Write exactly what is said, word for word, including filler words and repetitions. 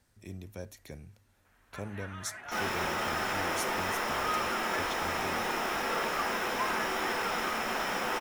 In the Vatican, condoms shouldn't be used instead of H I V.